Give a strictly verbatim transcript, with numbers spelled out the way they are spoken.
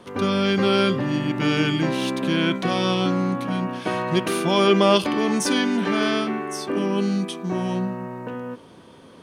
Deiner Liebe Lichtgedanken mit Vollmacht uns in Herz und Mund.